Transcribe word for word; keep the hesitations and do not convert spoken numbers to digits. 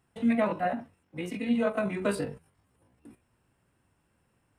इसमें क्या होता है, बेसिकली जो आपका म्यूकस है